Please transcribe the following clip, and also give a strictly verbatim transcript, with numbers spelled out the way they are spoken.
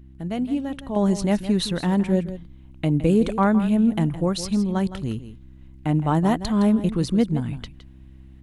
And then he let call his nephew Sir Andred, and bade arm him and horse him lightly, and by that time it was midnight.